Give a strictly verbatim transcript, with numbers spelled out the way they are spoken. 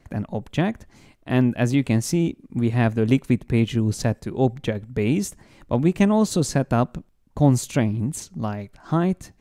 an object. And as you can see, we have the liquid page rule set to object based, but we can also set up constraints like height,